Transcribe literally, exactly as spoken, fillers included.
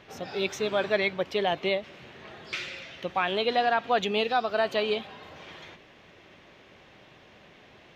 सब एक से बढ़कर एक बच्चे लाते हैं। तो पालने के लिए अगर आपको अजमेर का बकरा चाहिए